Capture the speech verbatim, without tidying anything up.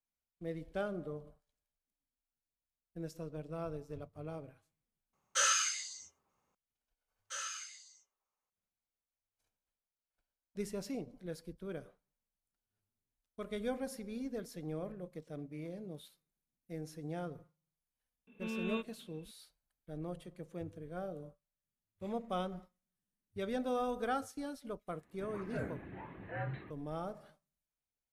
meditando en estas verdades de la palabra. Dice así la Escritura: porque yo recibí del Señor lo que también os he enseñado. El Señor Jesús, la noche que fue entregado, tomó pan y habiendo dado gracias, lo partió y dijo: tomad